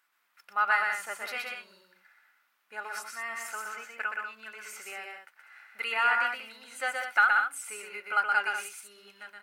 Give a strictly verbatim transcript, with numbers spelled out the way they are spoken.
V tmavém sevření bělostné slzy proměnily svět, dryády v míze v tanci vyplakaly stín.